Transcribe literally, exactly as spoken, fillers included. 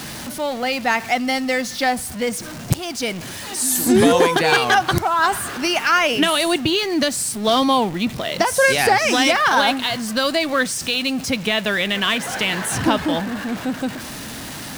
full layback, and then there's just this pigeon slowing down across the ice. No, it would be in the slow-mo replays. That's what yes. I'm saying, like, yeah. Like as though they were skating together in an ice dance couple.